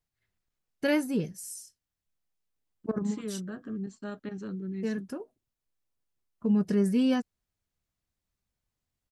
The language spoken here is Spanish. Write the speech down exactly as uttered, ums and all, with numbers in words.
Tres días, por Sí, mucho, ¿verdad? También estaba pensando en eso. ¿cierto? Como tres días.